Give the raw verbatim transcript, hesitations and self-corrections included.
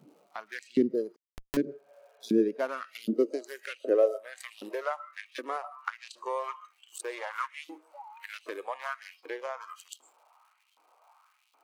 al día siguiente de se dedicara a entonces encarcelado Nelson Mandela el tema I Just Called to Say I Love You en la ceremonia de entrega de los Oscars.